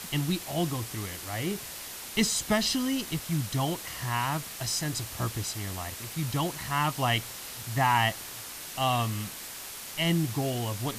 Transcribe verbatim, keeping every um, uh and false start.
And we all go through it, right? Especially if you don't have a sense of purpose in your life. If you don't have like that um, end goal of what